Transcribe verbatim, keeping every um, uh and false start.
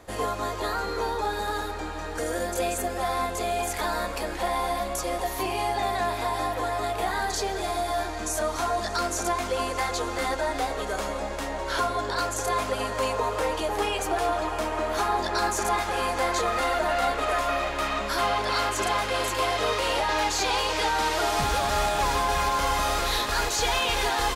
You're my number one. Good days and bad days can't compare to the feeling I had when I got you near. So hold on so tightly that you'll never let me go. Hold on so tightly, we won't break if we explode. Hold on so tightly that you'll never let me go. Hold on so tightly, together we are unshakable. Unshakable.